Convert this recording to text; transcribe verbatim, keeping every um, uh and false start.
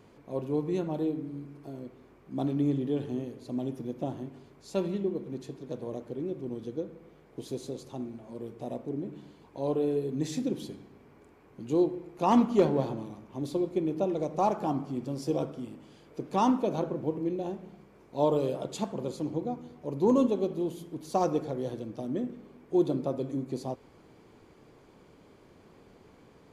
और जो भी हमारे माननीय लीडर हैं, सम्मानित नेता हैं, सभी लोग अपने क्षेत्र का दौरा करेंगे, दोनों जगह, कुशेश्वर स्थान और तारापुर में। और निश्चित रूप से जो काम किया हुआ है हमारा, हम सब के नेता लगातार काम किए, जनसेवा किए हैं, तो काम के आधार पर वोट मिलना है और अच्छा प्रदर्शन होगा। और दोनों जगह जो उत्साह देखा गया है जनता में, वो जनता दल यू के साथ